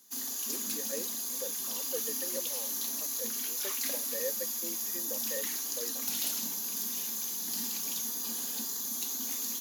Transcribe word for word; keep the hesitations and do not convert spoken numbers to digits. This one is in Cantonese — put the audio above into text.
顯示喺市民反對嘅聲音下，拆除古蹟或者迫遷村落嘅原居民。